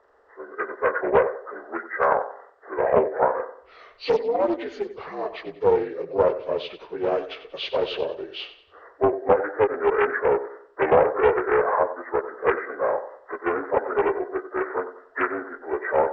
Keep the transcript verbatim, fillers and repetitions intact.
in a natural way, and reach out to the whole planet. So why did you think Parkes would be a great place to create a space like this? Well, like you said in your intro, the library over here has this reputation now for doing something a little bit different, giving people a chance